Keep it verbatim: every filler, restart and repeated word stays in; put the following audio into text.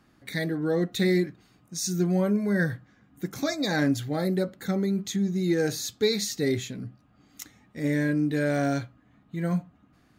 kind of rotate. This is the one where the Klingons wind up coming to the uh, space station. And, uh, you know,